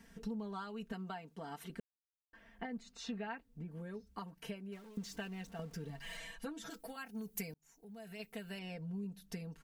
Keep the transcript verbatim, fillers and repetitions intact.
pelo Malau e também pela África. Antes de chegar, digo eu, ao Quénia, onde está nesta altura. Vamos recuar no tempo. Uma década é muito tempo.